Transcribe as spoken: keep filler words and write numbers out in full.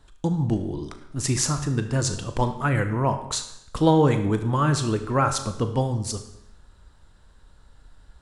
Umbul, as he sat in the desert upon iron rocks, clawing with miserly grasp at the bones of